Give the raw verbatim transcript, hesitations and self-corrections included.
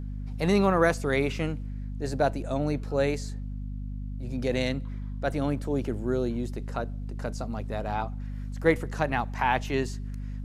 Anything on a restoration, this is about the only place you can get in, about the only tool you could really use to cut, to cut something like that out. It's great for cutting out patches.